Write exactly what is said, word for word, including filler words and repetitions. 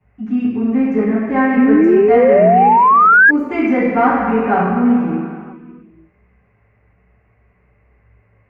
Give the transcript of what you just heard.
कि उं'दे जन्म ध्याड़े पर चेता करदे उसदे जज्बात बेकाबू होई गे।